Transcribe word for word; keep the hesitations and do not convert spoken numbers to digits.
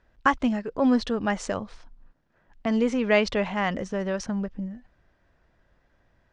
I think I could almost do it myself." And Lizzie raised her hand as though there was some whip in it.